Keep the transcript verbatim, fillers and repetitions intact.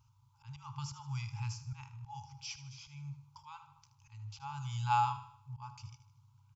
Animal person who has met both Chu Xing Guan and Jah Lelawati.